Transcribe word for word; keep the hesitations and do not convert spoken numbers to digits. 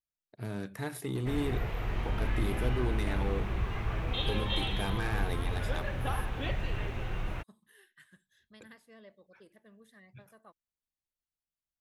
เอ่อถ้าซีรีส์ปกติก็ดูแนวโรแมนติกดราม่าอะไรเงี้ยแหละครับไม่น่าเชื่อเลยปกติถ้าเป็นผู้ชายเขาจะตอบ